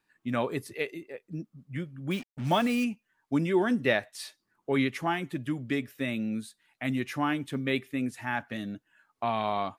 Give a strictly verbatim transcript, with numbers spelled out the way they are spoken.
You know, it's it, it, you we money when you're in debt or you're trying to do big things and you're trying to make things happen. Uh,